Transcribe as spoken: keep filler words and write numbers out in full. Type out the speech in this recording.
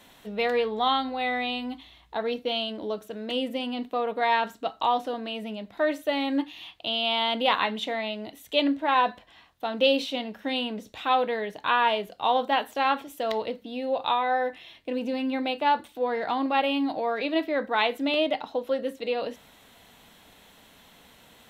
Very long wearing. Everything looks amazing in photographs, but also amazing in person. And yeah, I'm sharing skin prep, foundation, creams, powders, eyes, all of that stuff. So if you are going to be doing your makeup for your own wedding, or even if you're a bridesmaid, hopefully this video is